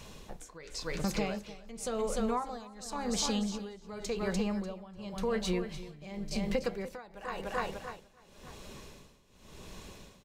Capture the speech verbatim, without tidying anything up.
That's great. Great. Okay. And so, so normally on your sewing machine, you would rotate your hand wheel, one hand towards you, and you pick up your thread. But I, but I, but I.